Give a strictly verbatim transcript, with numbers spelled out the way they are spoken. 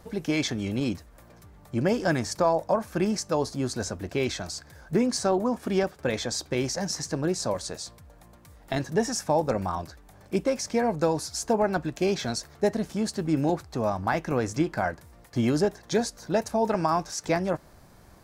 application you need. You may uninstall or freeze those useless applications. Doing so will free up precious space and system resources. And this is Folder Mount. It takes care of those stubborn applications that refuse to be moved to a micro S D card. To use it, just let Folder Mount scan your